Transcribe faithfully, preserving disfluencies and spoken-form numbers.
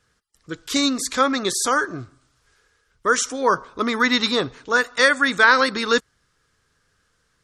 The King's coming is certain. Verse four, let me read it again. Let every valley be lifted